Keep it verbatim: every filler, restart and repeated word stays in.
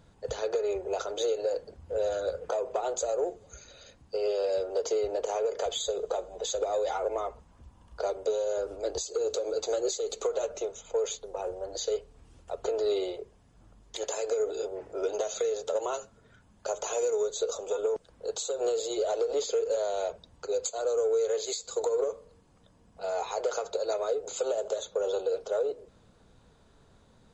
نتهاجر بلا خمسة إلا كابان صاروا نتي نتهاجر كاب كاب سبعة وعرما كاب منس توم تمنسي productive force تبال منسي أبكندري نتهاجر ندافرز تغمال كاب تهاجر وت خمسة لو تسمى نزي على ليس كتصاروا ويرزيست خجورو حدا خفت ألا معي بفلا الداشبورة زل إنتراوي